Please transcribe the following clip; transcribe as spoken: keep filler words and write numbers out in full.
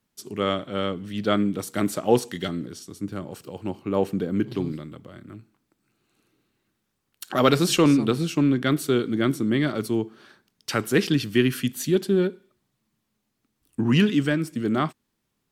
oder äh, wie dann das Ganze ausgegangen ist. Das sind ja oft auch noch laufende Ermittlungen dann dabei. Ne? Aber das ist schon, das ist schon eine ganze, eine ganze Menge. Also tatsächlich verifizierte Real Events, die wir nach